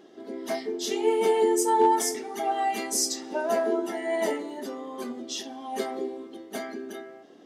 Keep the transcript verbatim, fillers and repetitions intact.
Jesus Christ, her little child.